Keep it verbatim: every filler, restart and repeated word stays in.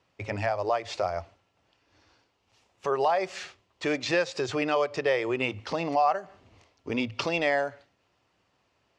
can have a lifestyle. For life to exist as we know it today, we need clean water, we need clean air,